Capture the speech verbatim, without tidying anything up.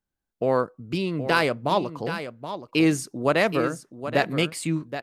or being or diabolical, being diabolical is whatever, is whatever that makes you that